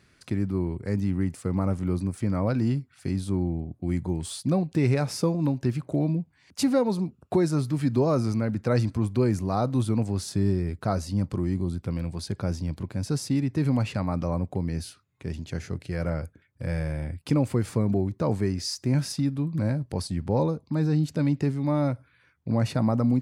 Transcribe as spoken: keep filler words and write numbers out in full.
querido Andy Reid foi maravilhoso no final ali, fez o, o Eagles não ter reação, não teve como. Tivemos coisas duvidosas na arbitragem para os dois lados, eu não vou ser casinha para o Eagles e também não vou ser casinha para o Kansas City. Teve uma chamada lá no começo que a gente achou que era é, que não foi fumble e talvez tenha sido, né, posse de bola, mas a gente também teve uma, uma chamada muito